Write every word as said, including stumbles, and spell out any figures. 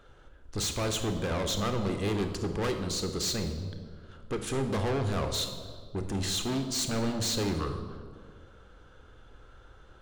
The spicewood boughs not only added to the brightness of the scene, but filled the whole house with the sweet-smelling savor